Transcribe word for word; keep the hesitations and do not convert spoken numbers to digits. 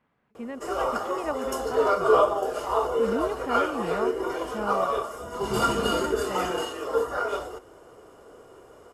걔는 평화 지킴이라고 생각합니다. 육육 사원이에요. 자,